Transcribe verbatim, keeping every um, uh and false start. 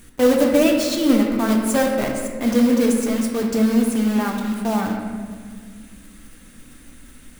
There was a vague sheen upon its surface, and in the distance were dimly seen mountain forms.